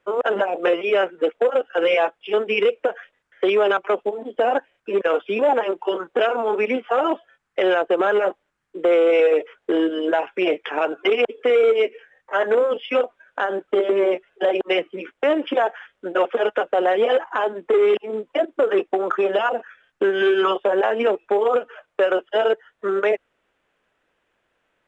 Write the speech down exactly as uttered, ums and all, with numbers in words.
todas las medidas de fuerza, de acción directa, se iban a profundizar y nos iban a encontrar movilizados en las semanas de las fiestas. Ante este anuncio, ante la inexistencia de oferta salarial, ante el intento de congelar los salarios por tercer mes